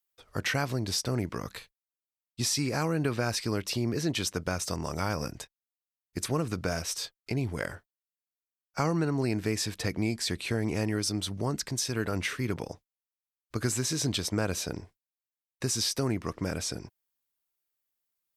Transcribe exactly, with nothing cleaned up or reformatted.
or traveling to Stony Brook. You see, our endovascular team isn't just the best on Long Island. It's one of the best anywhere. Our minimally invasive techniques are curing aneurysms once considered untreatable. Because this isn't just medicine. This is Stony Brook medicine.